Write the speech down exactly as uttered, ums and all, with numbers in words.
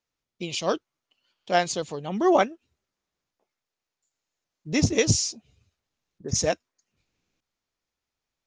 In short, to answer for number one, this is the set